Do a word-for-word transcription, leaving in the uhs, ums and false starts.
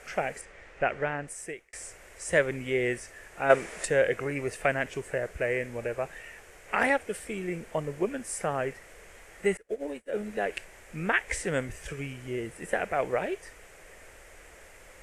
tracks that ran six, seven years um, to agree with financial fair play and whatever. I have the feeling on the women's side, there's always only like maximum three years. Is that about right?